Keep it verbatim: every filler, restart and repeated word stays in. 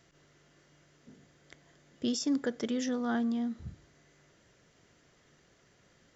песенка три желания